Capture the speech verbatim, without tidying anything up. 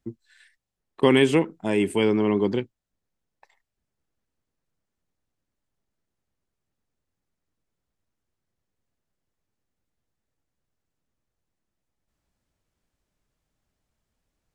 con eso, ahí fue donde me lo encontré.